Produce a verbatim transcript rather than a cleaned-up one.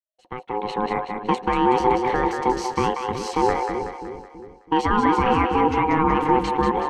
Spectrum disorder. His brain is in a constant state of summer. He's always there and further away from explosion.